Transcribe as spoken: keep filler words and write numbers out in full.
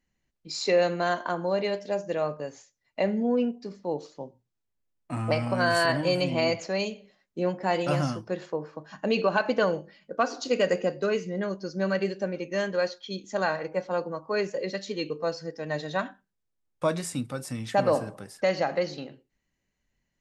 Chama Amor e Outras Drogas. É muito fofo. É com Ah, esse eu a não Anne vi. Hathaway e um carinha Aham. super fofo. Amigo, rapidão, eu posso te ligar daqui a dois minutos? Meu marido tá me ligando, eu acho que, sei lá, ele quer falar alguma coisa? Eu já te ligo, posso retornar já já? Pode sim, pode sim. A gente Tá conversa bom, depois. até já, beijinho.